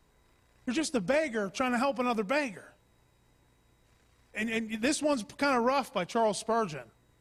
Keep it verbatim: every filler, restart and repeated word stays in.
You're just a beggar trying to help another beggar. And, and this one's kind of rough by Charles Spurgeon.